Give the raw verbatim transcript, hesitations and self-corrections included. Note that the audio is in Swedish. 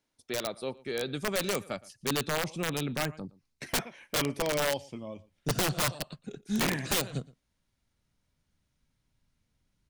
spelats. Och eh, du får välja upp faktiskt. Vill du ta Arsenal eller Brighton? Ja, då tar jag Arsenal.